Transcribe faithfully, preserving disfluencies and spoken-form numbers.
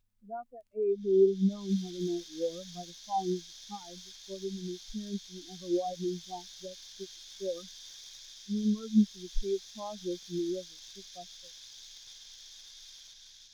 About that age they would have known how the night wore by the falling of the tide recorded in the appearance of an ever-widening black wet strip of shore, and the emergence of the paved causeway from the river, foot by foot.